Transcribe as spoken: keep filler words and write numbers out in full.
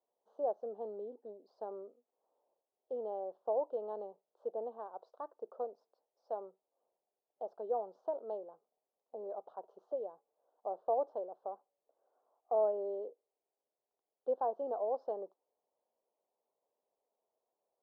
ser simpelthen Melby som en af forgængerne til denne her abstrakte kunst, som Asger Jorn selv maler øh, og praktiserer og er fortaler for. Og øh, det er faktisk en af årsagerne